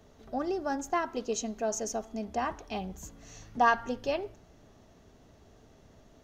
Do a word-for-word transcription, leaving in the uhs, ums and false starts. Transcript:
only once the application process of NIT D A T ends. The applicant